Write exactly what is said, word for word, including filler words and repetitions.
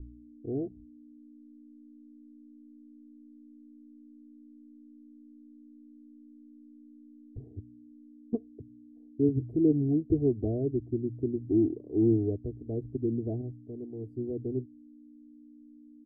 O Eu vi que ele é muito roubado, que ele, que ele, o, o ataque básico dele vai arrastando a mão assim, vai dando